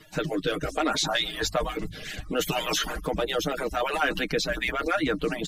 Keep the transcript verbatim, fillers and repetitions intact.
el volteo de campanas. Ahí estaban nuestros compañeros Ángel Zabala, Enrique Saez Ibarra y Antonio